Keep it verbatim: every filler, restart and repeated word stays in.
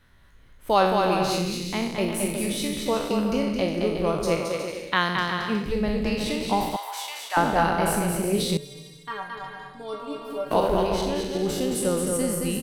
formulation and execution for Indian Agro project and implementation of data assimilation and modeling for operational ocean services.